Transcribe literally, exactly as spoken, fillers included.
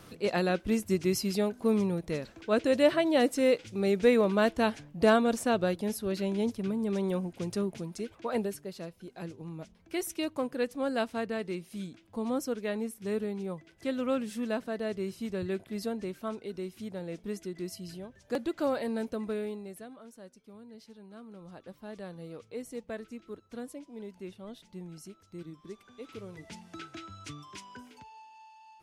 et à la prise de décision communautaire. Wato dai hanya ce mai baiwa mata damar sa bakin su wajen yanke manya-manyan hukunce-hukunce waɗanda suka shafi al'umma. Qu'est-ce que concrètement la FADA des filles? Comment s'organisent les réunions? Quel rôle joue la FADA des filles dans l'inclusion des femmes et des filles dans les prises de décision? Ga duka waɗannan tambayoyin ne zamu amsa cikin wannan shirin namu na mu haɗa fada na yau. Et c'est parti pour trente-cinq minutes d'échange, de musique, de rubriques et chroniques.